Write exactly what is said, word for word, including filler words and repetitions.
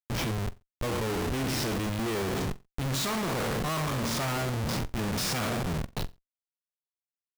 of obesity is in some of the common signs and symptoms.